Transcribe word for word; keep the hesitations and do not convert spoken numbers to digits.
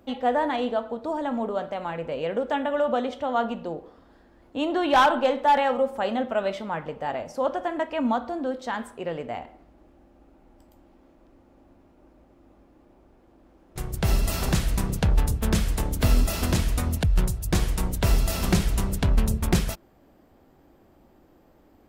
ಈ ಕದನ ಈಗ ಕುತೂಹಲ ಮೂಡುವಂತೆ ಮಾಡಿದೆ. ಎರಡೂ ತಂಡಗಳು ಬಲಿಷ್ಠವಾಗಿದ್ದು ಇಂದು ಯಾರು ಗೆಲ್ತಾರೆ ಅವರು ಫೈನಲ್ ಪ್ರವೇಶ ಮಾಡಲಿದ್ದಾರೆ. ಸೋತ ತಂಡಕ್ಕೆ ಮತ್ತೊಂದು ಚಾನ್ಸ್ ಇರಲಿದೆ.